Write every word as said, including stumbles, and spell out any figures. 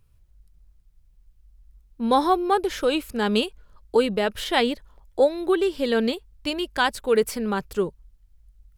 মহম্মদ সইফ নামে ওই ব্যবসায়ীর অঙ্গুলি হেলনে তিনি কাজ করেছেন মাত্র